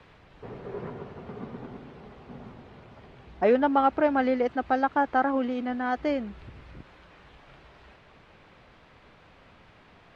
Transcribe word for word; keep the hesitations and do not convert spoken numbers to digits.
Ayun na mga pre, maliliit na palaka. Tara, huliin na natin.